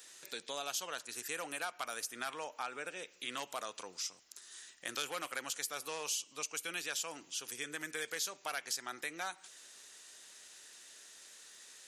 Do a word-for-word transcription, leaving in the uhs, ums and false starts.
Y todas las obras que se hicieron era para destinarlo a albergue y no para otro uso. Entonces, bueno, creemos que estas dos, dos cuestiones ya son suficientemente de peso para que se mantenga